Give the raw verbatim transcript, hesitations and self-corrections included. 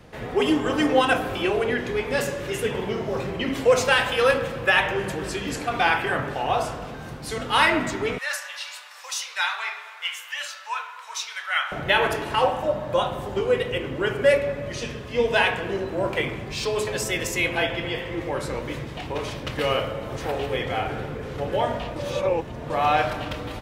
What you really want to feel when you're doing this is the glute working. When you push that heel in, that glute's working. So you just come back here and pause. So when I'm doing this and she's pushing that way, it's this foot pushing to the ground. Now it's powerful but fluid and rhythmic. You should feel that glute working. Shoulder's going to stay the same height. Give me a few more. So it'll be push, good. Control the way back. One more. So, drive.